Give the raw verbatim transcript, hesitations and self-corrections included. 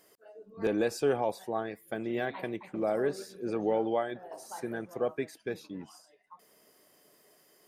The lesser housefly, Fannia canicularis, is a worldwide synanthropic species.